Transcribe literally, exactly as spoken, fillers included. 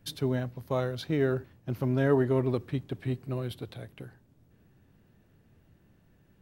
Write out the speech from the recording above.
these two amplifiers here, and from there we go to the peak-to-peak noise detector.